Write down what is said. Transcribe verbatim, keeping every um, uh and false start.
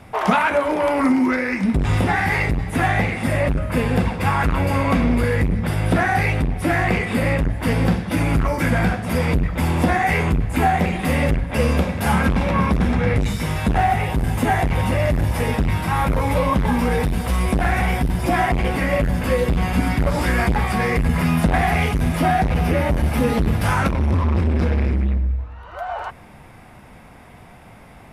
I don't wanna wait. Take, take it. I don't wanna wait. Take, take it. You know that I take. Take, take it. I don't wanna wait. Take, take it. I don't wanna wait. Take, take it. You know that I take. Take, take it. I don't wanna wait.